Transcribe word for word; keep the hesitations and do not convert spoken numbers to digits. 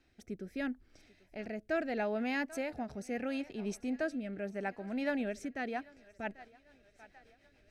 Constitución. El rector de la U M H, Juan José Ruiz, y distintos miembros de la comunidad universitaria participaron